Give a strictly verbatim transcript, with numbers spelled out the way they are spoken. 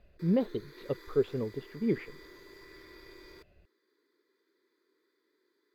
Methods of personal distribution.